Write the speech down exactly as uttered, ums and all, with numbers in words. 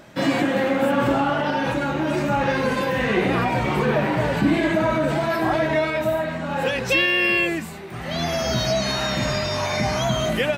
Say cheese! Get up.